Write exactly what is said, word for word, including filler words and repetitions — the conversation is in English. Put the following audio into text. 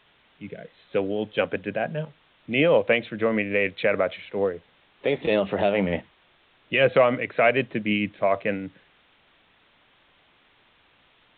you guys. So we'll jump into that now. Neil, thanks for joining me today to chat about your story. Thanks, Daniel, for having me. Yeah, so I'm excited to be talking